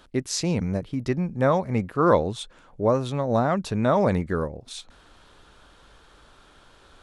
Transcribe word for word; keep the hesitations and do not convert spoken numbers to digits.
It seemed that he didn't know any girls, wasn't allowed to know any girls.